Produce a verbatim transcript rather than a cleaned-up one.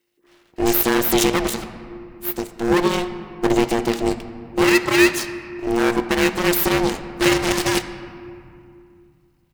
Licence žádný. Jste v pohodě? Odvětil technik. Ale proč? No, vypadá to na straně.